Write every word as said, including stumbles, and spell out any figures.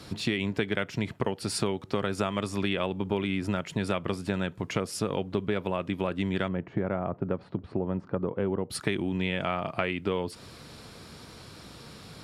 tie integračných procesov, ktoré zamrzli alebo boli značne zabrzdené počas obdobia vlády Vladimíra Mečiara, a teda vstup Slovenska do Európskej únie a aj do